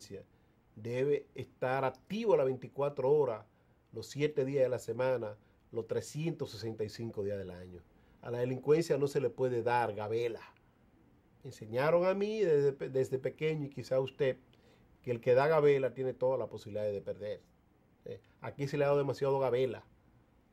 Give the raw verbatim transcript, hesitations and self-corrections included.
debe estar activo a las veinticuatro horas, los siete días de la semana, los trescientos sesenta y cinco días del año. A la delincuencia no se le puede dar gabela. Me enseñaron a mí desde, desde pequeño, y quizá usted, que el que da gabela tiene todas las posibilidades de perder. Eh, aquí se le ha dado demasiado gabela.